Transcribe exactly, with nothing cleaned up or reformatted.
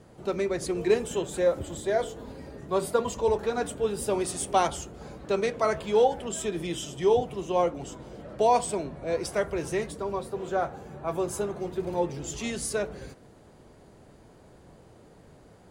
Também vai ser um grande sucesso. Nós estamos colocando à disposição esse espaço também para que outros serviços de outros órgãos possam é, estar presentes. Então nós estamos já avançando com o Tribunal de Justiça.